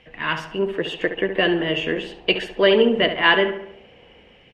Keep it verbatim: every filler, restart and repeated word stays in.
asking for stricter gun measures, explaining that added